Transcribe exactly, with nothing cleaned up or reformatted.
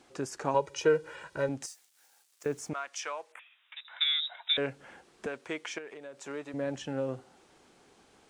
the sculpture, and that's my job. The picture in a three-dimensional